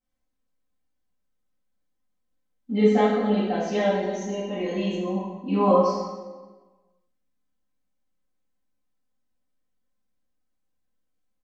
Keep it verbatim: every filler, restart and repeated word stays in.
Yo estaba en comunicación, yo estudié periodismo. ¿Y vos?